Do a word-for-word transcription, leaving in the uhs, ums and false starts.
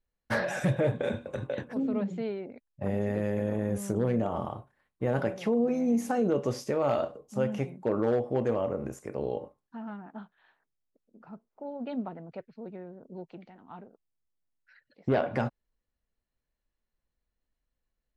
恐ろしい感じでしたけど。うえー、すごいん。な。いや、なんかそうです教員サね。イドとしては、それは結うん。構朗報ではあるんですけど、はい。あ、学校現場でも結構そういう動きみたいなのがあるんでいや、すか？学